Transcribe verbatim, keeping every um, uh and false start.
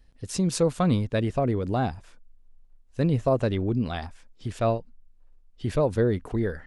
It seemed so funny that he thought he would laugh. Then he thought that he wouldn't laugh. He felt, he felt very queer.